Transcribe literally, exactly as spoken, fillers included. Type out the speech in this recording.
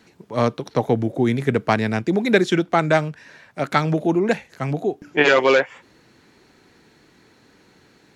uh, toko buku ini ke depannya nanti. Mungkin dari sudut pandang uh, Kang Buku dulu deh, Kang Buku. Iya, boleh.